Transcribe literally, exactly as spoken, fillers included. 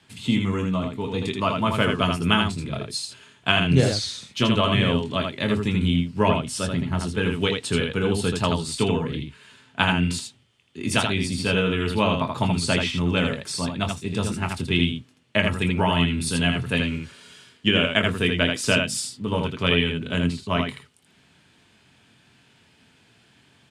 humour in like what they did. Like my favourite band's the Mountain Goats, and yes. John Darnielle, like everything he writes, I think has a bit of wit to it, but it also tells a story. And exactly as you said earlier as well about conversational lyrics, like nothing, it doesn't have to be everything rhymes and everything, you know, everything makes sense melodically and, and like.